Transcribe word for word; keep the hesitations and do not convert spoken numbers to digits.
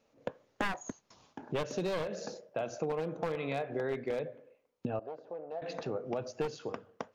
Yes. Yes, it is. That's the one I'm pointing at. Very good. Now this one next to it, what's this one?